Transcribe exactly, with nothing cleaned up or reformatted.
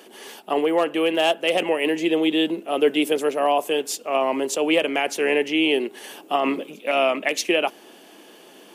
Um, we weren't doing that. They had more energy than we did, uh, their defense versus our offense, um, and so we had to match their energy and um, um, execute at a